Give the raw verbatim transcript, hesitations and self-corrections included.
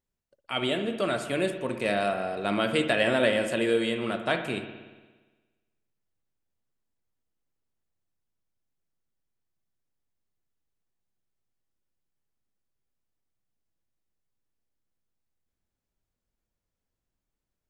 Habían detonaciones porque a la mafia italiana le habían salido bien un ataque.